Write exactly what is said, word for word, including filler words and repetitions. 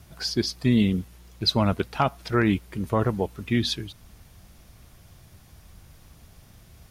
Systeme is one of the top three convertible producers.